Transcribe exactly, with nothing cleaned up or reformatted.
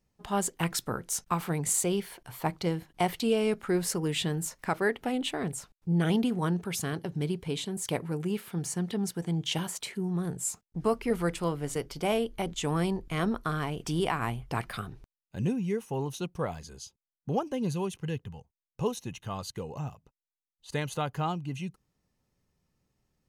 Menopause experts offering safe, effective, F D A-approved solutions covered by insurance. ninety-one percent of Midi patients get relief from symptoms within just two months. Book your virtual visit today at join midi dot com. A new year full of surprises. But one thing is always predictable. Postage costs go up. Stamps dot com gives you